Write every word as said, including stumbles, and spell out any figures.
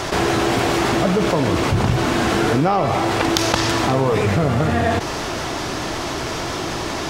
At the forward. And now, I work.